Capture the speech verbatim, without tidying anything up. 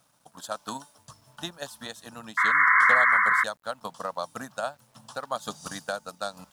dua puluh satu, tim S B S Indonesia telah mempersiapkan beberapa berita, termasuk berita tentang